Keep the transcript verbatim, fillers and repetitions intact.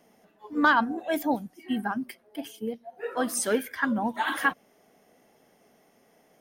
Mam oedd hwn, ifanc, gellir, oesoedd canol ac afon.